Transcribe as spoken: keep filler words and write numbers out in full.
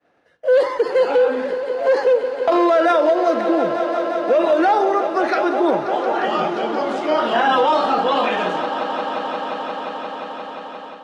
الله لا والله تقوم، والله لا ورب الكعبة تقوم. لا واخر واخر